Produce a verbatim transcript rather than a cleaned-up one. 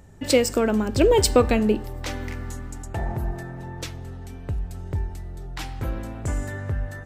చేసుకోవడం మాత్రం మర్చిపోకండి.